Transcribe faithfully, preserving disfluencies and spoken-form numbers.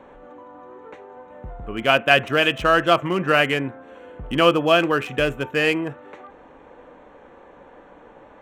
But we got that dreaded charge off Moondragon. You know, the one where she does the thing